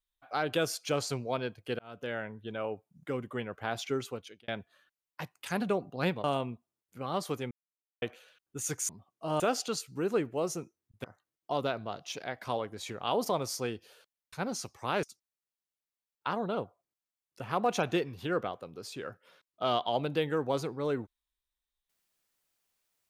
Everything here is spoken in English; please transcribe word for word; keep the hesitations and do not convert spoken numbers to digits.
I guess Justin wanted to get out there and, you know, go to greener pastures, which again, I kind of don't blame him. Um, to be honest with you, like the success, uh, success just really wasn't there all that much at Kaulig this year. I was honestly kind of surprised. I don't know how much I didn't hear about them this year. Uh, Allmendinger wasn't really